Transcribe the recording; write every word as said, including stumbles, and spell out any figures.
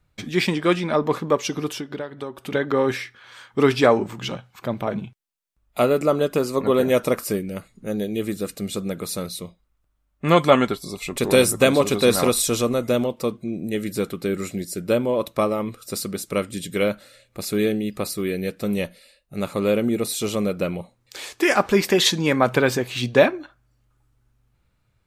dziesięć godzin, albo chyba przy krótszych grach do któregoś rozdziału w grze, w kampanii. Ale dla mnie to jest w ogóle okay. nieatrakcyjne. Ja nie, nie widzę w tym żadnego sensu. No dla mnie też to zawsze Czy to jest demo, czy to jest rozszerzone demo, to nie widzę tutaj różnicy. Demo odpalam, chcę sobie sprawdzić grę, pasuje mi, pasuje, nie, to nie. A na cholerę mi rozszerzone demo. Ty, a PlayStation nie ma teraz jakiś dem?